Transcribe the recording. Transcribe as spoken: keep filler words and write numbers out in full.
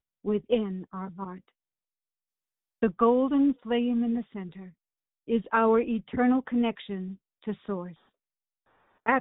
within our heart. The golden flame in the center is our eternal connection to Source.